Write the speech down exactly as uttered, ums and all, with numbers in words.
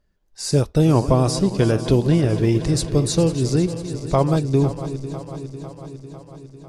Certains ont pensé que la tournée avait été sponsorisée par McDo.